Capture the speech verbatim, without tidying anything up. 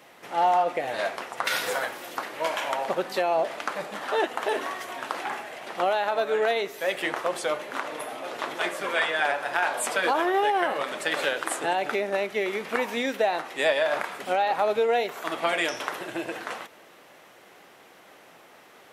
Ah, okay. Yeah. Oh, ciao. All right, have a good race. Thank you. Hope so. Thanks for the, uh, the hats too. Oh, yeah. They're cool, and the t-shirts. Thank you, thank you. You please use them. Yeah, yeah. All right, have a good race. On the podium.